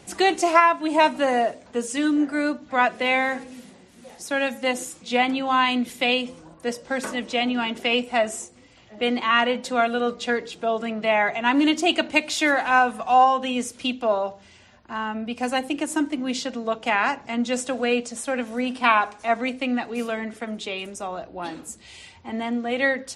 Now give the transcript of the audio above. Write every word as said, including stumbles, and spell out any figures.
It's good to have, we have the, the Zoom group brought there, sort of this genuine faith, this person of genuine faith has been added to our little church building there. And I'm going to take a picture of all these people um, because I think it's something we should look at and just a way to sort of recap everything that we learned from James all at once. And then later